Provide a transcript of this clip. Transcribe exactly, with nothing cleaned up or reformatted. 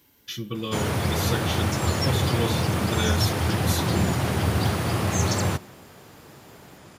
below in the section Apostolos Andreas Creeks.